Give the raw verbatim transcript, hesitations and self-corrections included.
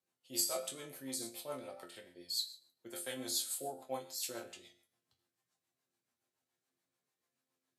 He sought to increase employment opportunities with the famous four-point strategy.